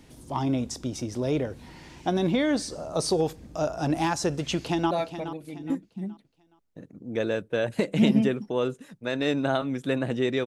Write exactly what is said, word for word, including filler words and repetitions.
finite species later. And then here's a sulf uh, an acid that you cannot cannot cannot cannot गलत है angel false मैंने नाम इसलिए Nigeria